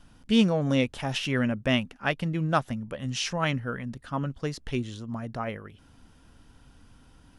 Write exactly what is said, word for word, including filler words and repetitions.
Being only a cashier in a bank, I can do nothing but enshrine her in the commonplace pages of my diary.